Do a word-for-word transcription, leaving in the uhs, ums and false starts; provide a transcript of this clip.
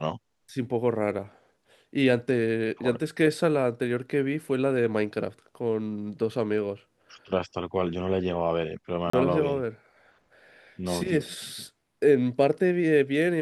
¿no? Sí, un poco rara. Y, ante, y Joder, antes que esa, la anterior que vi fue la de Minecraft, con dos amigos. ostras, tal cual, yo no la he llegado a ver, eh, pero me han ¿No las hablado llevo a bien. ver? No, Sí, tío. es en parte vi- bien